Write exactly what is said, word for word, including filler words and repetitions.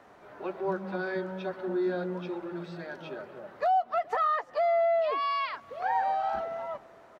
One more time, Chacarilla, Children of Sanchez.